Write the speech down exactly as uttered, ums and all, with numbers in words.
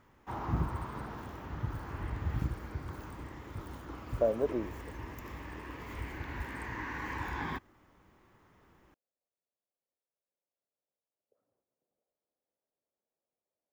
Sen de değilsin.